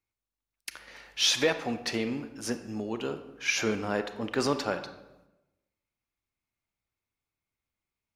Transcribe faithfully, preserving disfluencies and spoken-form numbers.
Schwerpunktthemen sind Mode, Schönheit und Gesundheit.